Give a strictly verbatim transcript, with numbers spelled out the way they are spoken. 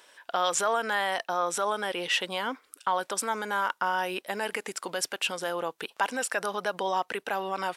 zelené, zelené riešenia, ale to znamená aj energetickú bezpečnosť Európy. Partnerská dohoda bola pripravovaná